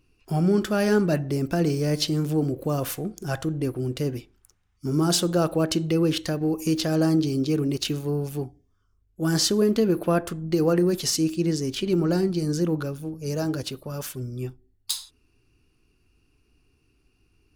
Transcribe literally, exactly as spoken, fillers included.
Omuntu ayambadde empale eya kyenvu omukwafu atudde ku ntebe. Mu maaso ge akwatiddewo ekitabo ekya langi enjeru ne kivuuvu. Wansi w'entebe kw'atudde waliwo ekisiikirize ekiri mu langi enzirugavu era nga kikwafu nnyo.